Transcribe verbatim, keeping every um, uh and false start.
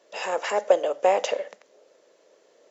have happened or better.